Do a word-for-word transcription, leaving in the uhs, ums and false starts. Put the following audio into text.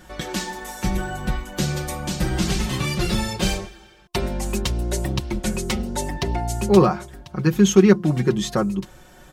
Olá, a Defensoria Pública do Estado do